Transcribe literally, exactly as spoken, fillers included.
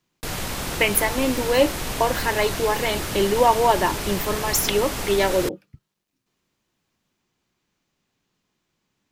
Pentsamenduek hor jarraitu arren, helduagoa da, informazio gehiago du.